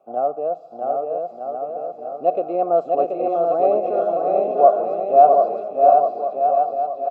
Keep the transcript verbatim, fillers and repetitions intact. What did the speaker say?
Know this, know this, know this. Nicodemus was a stranger in what was just, just, just, just.